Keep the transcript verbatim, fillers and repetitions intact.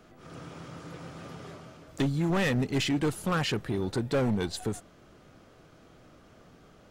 The U N issued a flash appeal to donors for